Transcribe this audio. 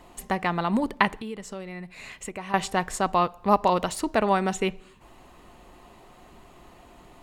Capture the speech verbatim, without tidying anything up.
sitä käymällä muut at Iida Soininen sekä hashtag vapauta supervoimasi.